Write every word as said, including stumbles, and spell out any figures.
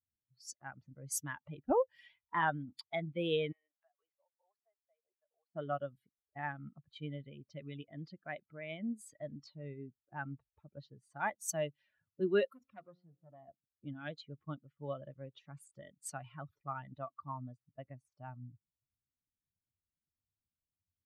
um, some very smart people. Um, and then a lot of um, opportunity to really integrate brands into um, publishers' sites. So we work with publishers that are, you know, to your point before, that are very trusted. So healthline dot com is the biggest um,